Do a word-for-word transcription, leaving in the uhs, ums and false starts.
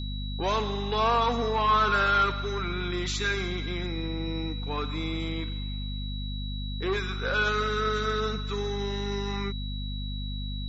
والله على كل شيء قدير إذ أنتم